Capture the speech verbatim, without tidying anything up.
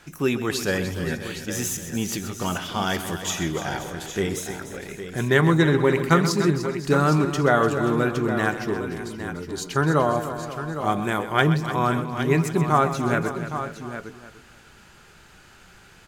Basically, we're saying here is this needs to cook on high for two hours, basically. And then we're going to, when it comes to it's done with two hours, we're going to let it do a natural release. Just turn it off. Um, now, I'm on the Instant Pot, you have it.